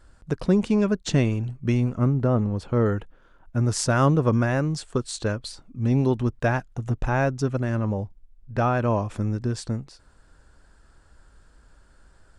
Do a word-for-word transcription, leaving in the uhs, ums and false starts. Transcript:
The clinking of a chain being undone was heard, and the sound of a man's footsteps, mingled with that of the pads of an animal, died off in the distance.